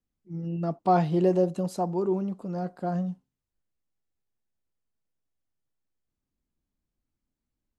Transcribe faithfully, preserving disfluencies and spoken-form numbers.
Na parrilha deve ter um sabor único, né? A carne.